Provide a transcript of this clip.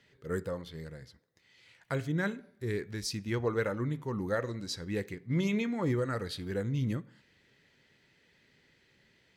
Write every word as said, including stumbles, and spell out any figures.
Pero ahorita vamos a llegar a eso. Al final eh, decidió volver al único lugar donde sabía que mínimo iban a recibir al niño.